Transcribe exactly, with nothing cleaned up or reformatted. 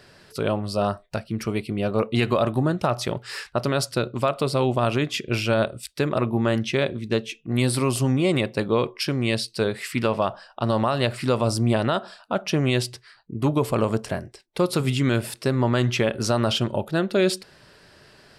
stoją za takim człowiekiem i jego, jego argumentacją. Natomiast warto zauważyć, że w tym argumencie widać niezrozumienie tego, czym jest chwilowa anomalia, chwilowa zmiana, a czym jest długofalowy trend. To, co widzimy w tym momencie za naszym oknem, to jest